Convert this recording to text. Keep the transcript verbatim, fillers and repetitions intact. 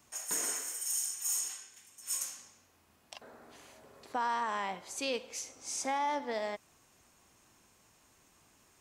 Five, six, seven.